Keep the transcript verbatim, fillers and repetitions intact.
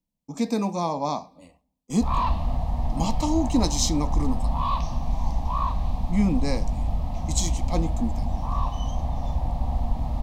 受け手の側は「えっまた大きな地震が来るのか」と言うんで一時期パニックみたいな。